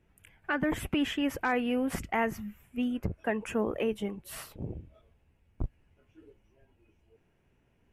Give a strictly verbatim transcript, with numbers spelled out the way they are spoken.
Other species are used as weed control agents.